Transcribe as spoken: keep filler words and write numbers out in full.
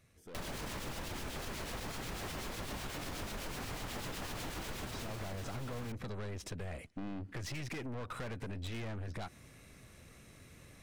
So. So guys, I'm going in for the Rays today because mm. he's getting more credit than a G M has got.